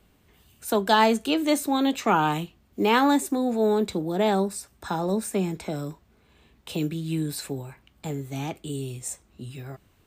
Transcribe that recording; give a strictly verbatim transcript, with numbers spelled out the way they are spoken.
So guys, give this one a try. Now let's move on to what else Palo Santo can be used for, and that is your